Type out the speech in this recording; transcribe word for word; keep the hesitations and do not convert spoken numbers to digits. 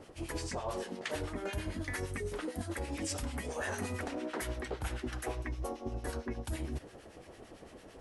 Soft. Get some oil.